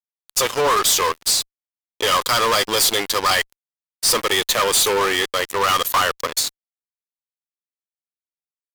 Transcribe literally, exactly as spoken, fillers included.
it's like horror stories. You know, kind of like listening to like somebody tell a story like around the fireplace.